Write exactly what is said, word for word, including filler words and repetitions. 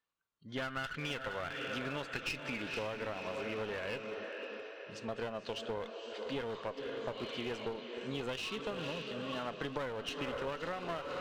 Диана Ахметова девяносто четыре килограмма заявляет. Несмотря на то, что в первой попытке вес был не засчитан, но тем не менее она прибавила четыре килограмма.